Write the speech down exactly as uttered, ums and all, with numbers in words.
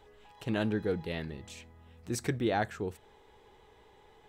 can undergo damage. This could be actual